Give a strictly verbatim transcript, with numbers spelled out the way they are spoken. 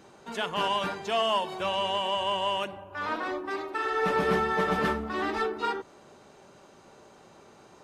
جهان جاودان.